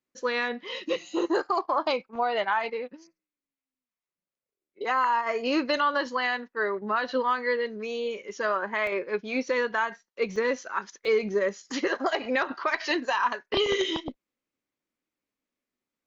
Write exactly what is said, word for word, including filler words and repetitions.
land like more than I do. Yeah, you've been on this land for much longer than me. So, hey, if you say that that exists, I- it exists. Like, no questions asked.